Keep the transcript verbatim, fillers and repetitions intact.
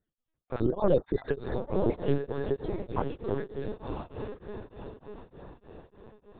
A lot of